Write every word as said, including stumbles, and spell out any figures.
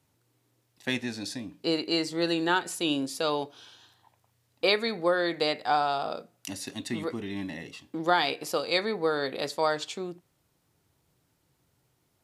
Faith isn't seen. It is really not seen. So every word that... Uh, That's until you put it into action. Right. So every word, as far as truth,